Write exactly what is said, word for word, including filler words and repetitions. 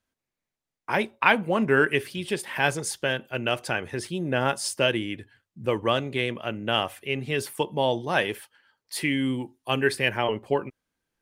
I I wonder if he just hasn't spent enough time. Has he not studied the run game enough in his football life to understand how important